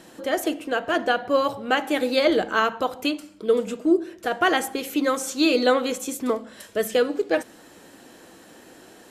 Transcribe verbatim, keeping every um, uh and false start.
C'est que tu n'as pas d'apport matériel à apporter. Donc du coup, tu n'as pas l'aspect financier et l'investissement. Parce qu'il y a beaucoup de personnes